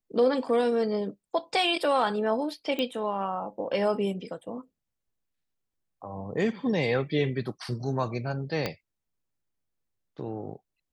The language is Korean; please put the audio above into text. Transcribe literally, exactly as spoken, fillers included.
너는 그러면은 호텔이 좋아? 아니면 호스텔이 좋아? 뭐 에어비앤비가 좋아? 어, 일본의 에어비앤비도 궁금하긴 한데, 또